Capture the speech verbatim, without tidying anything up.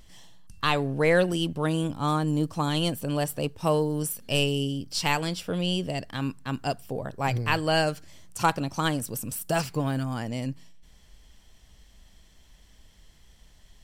I rarely bring on new clients unless they pose a challenge for me that I'm I'm up for. Like, mm-hmm. I love talking to clients with some stuff going on. And